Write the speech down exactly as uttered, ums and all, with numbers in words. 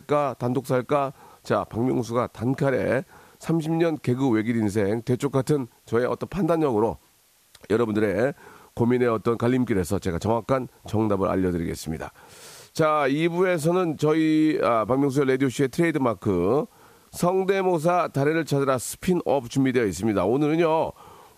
살까 단독 살까. 자, 박명수가 단칼에 삼십 년 개그 외길 인생 대쪽 같은 저의 어떤 판단력으로 여러분들의 고민의 어떤 갈림길에서 제가 정확한 정답을 알려드리겠습니다. 자, 이 부에서는 저희 아, 박명수의 라디오쇼의 트레이드마크 성대모사 달인을 찾아라 스핀업 준비되어 있습니다. 오늘은요